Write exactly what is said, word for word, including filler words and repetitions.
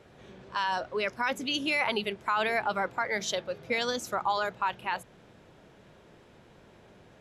Uh, we are proud to be here and even prouder of our partnership with Peerless for all our podcasts.